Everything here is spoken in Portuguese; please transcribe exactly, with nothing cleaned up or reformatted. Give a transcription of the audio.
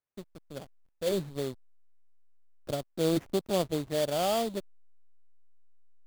tem que estudar três vezes. Pra, eu escuto uma vez geral e depois